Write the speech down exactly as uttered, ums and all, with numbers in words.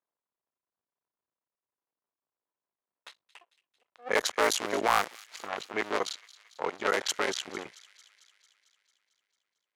Expressway one, Las Vegas, or your Expressway.